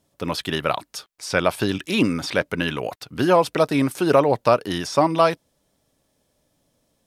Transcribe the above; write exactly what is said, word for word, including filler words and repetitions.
och skriver att Sellafield In släpper ny låt. Vi har spelat in fyra låtar i Sunlight.